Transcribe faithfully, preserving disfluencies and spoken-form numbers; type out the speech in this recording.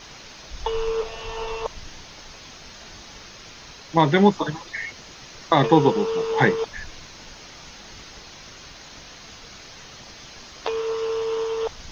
まあ、でも、あ、どうぞどうぞ。はい。